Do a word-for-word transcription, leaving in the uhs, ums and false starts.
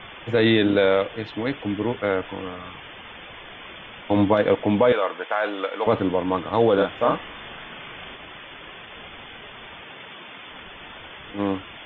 زي ال اسمه ايه كومبرو آه، كومباي الكومبايلر بتاع لغه البرمجه، هو ده صح؟ امم